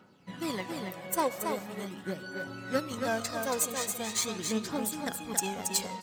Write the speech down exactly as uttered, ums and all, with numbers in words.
为了人，造福人民的理论。人民的创造性实践是理论创新的不解人权。